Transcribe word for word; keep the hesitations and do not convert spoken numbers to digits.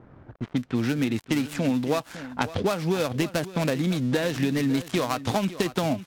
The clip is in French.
participe au jeu, mais les sélections ont le droit à trois joueurs dépassant la limite d'âge. Lionel Messi aura trente-sept ans